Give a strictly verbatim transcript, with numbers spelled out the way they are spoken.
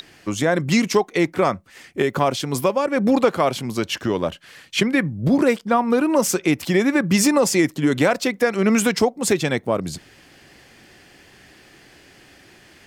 Yani birçok ekran e, karşımızda var ve burada karşımıza çıkıyorlar. Şimdi bu reklamları nasıl etkiledi ve bizi nasıl etkiliyor? Gerçekten önümüzde çok mu seçenek var bizim?